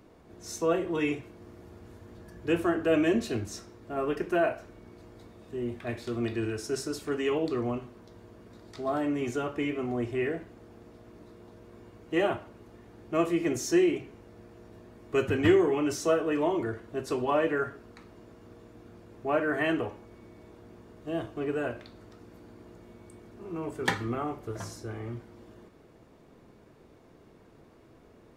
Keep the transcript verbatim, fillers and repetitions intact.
slightly different dimensions. Uh, look at that. The, actually, let me do this. This is for the older one. Line these up evenly here. Yeah, I don't know if you can see, but the newer one is slightly longer. It's a wider, wider handle. Yeah, look at that. I don't know if it would mount the same.